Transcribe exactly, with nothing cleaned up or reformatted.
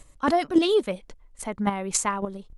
"I don't believe it," said Mary sourly.